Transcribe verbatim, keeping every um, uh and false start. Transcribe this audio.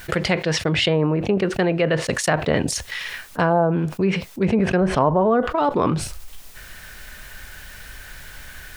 protect us from shame. We think it's going to get us acceptance. Um, we we think it's going to solve all our problems.